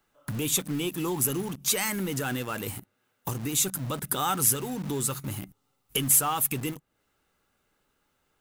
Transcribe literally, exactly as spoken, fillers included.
बेशक नेक लोग जरूर चैन में जाने वाले हैं और बेशक बदकार जरूर दोज़ख में हैं। इंसाफ के दिन